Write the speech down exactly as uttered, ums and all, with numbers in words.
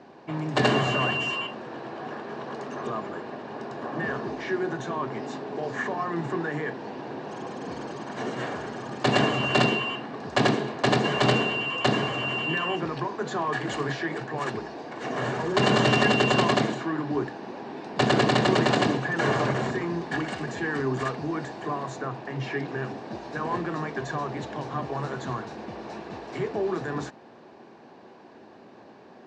Sights. Lovely. Now, shoot at the targets, or fire them from the hip. Now I'm going to block the targets with a sheet of plywood. I want to shoot the targets through the wood. Bullets will penetrate thin, weak materials like wood, plaster and sheet metal. Now I'm going to make the targets pop up one at a time. Hit all of them as